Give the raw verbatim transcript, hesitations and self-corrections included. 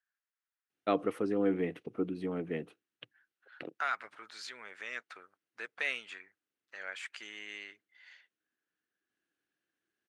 Para fazer um evento, para produzir um evento? Ah, para produzir um evento, depende. Eu acho que